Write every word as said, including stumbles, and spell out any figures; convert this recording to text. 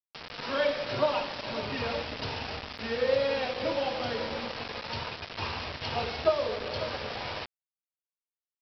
Great cut, Mateo. Yeah, come on, baby. Let's go.